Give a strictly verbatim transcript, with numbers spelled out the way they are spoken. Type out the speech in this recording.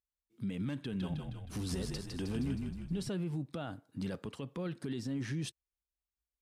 Mais maintenant, vous êtes devenus. Ne savez-vous pas, dit l'apôtre Paul, que les injustes